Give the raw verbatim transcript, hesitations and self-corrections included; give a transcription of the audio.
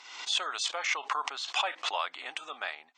Insert a special purpose pipe plug into the main